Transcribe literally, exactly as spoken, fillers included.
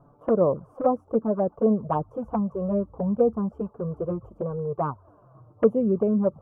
서로 스와스티카 같은 나치 상징의 공개 전시 금지를 추진합니다. 호주 유대인 협회